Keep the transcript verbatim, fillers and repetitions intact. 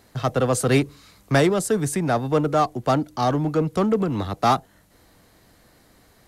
හතර වසරේ මැයි මාස විසිනව වනදා උපන් ආරුමුගම් තොණ්ඩමන් මහතා